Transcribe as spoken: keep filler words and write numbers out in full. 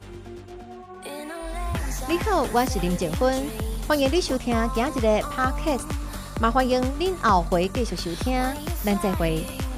你好，我是林建芬，欢迎你收听今日的 Podcast， 麻烦用恁后回继续收听，咱再会。